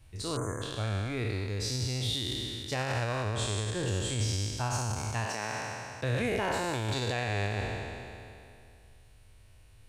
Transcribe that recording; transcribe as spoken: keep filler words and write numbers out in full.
做关于粤语的新鲜事，将台湾文学的各种讯息发送给大家。本月大聪明这个单元。